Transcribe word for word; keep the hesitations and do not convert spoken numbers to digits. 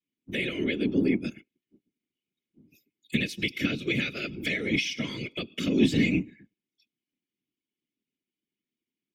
they don't really believe that. And it's because we have a very strong opposing